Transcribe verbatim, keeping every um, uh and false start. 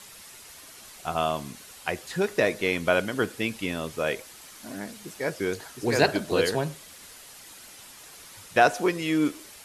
Um, I took that game, but I remember thinking, I was like, all right, this guy's good. This was guy's that the Blitz player. one? That's when you